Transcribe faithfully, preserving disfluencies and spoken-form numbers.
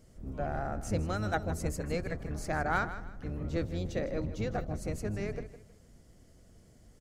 da Semana da Consciência Negra aqui no Ceará, que no dia vinte é, é o Dia da Consciência Negra.